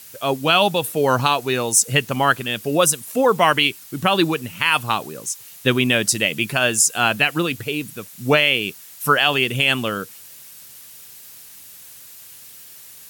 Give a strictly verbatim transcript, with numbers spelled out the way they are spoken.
uh, well before Hot Wheels hit the market. And if it wasn't for Barbie, we probably wouldn't have Hot Wheels that we know today, because uh, that really paved the way for Elliott Handler.